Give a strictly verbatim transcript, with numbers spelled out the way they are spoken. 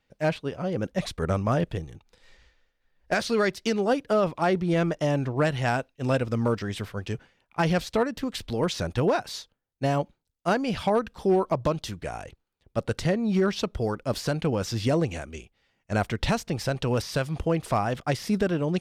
Ashley, I am an expert on my opinion. Ashley writes, in light of I B M and Red Hat, in light of the merger he's referring to, I have started to explore CentOS. Now, I'm a hardcore Ubuntu guy, but the ten-year support of CentOS is yelling at me. And after testing CentOS seven point five, I see that it only